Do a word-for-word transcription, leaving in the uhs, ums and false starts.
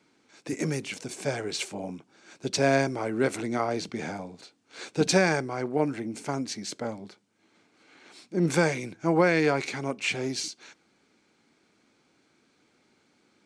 The image of the fairest form, that e'er my revelling eyes beheld, that e'er my wandering fancy spelled. In vain, away I cannot chase